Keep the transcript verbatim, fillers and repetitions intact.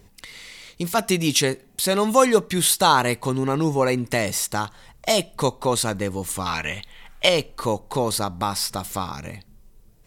Infatti dice: se non voglio più stare con una nuvola in testa, ecco cosa devo fare, ecco cosa basta fare.